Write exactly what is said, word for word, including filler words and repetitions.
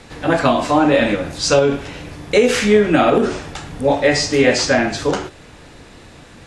and I can't find it anywhere. So if you know what S D S stands for,